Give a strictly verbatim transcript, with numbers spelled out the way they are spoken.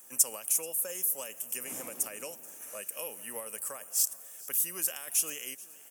intellectual faith, like giving him a title, like, oh, you are the Christ. But he was actually able